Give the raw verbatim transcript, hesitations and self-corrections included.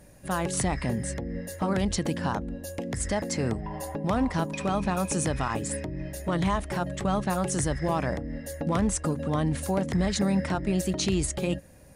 five seconds. Pour into the cup. Step two. one cup twelve ounces of ice. one half cup twelve ounces of water. one scoop one fourth measuring cup easy cheesecake.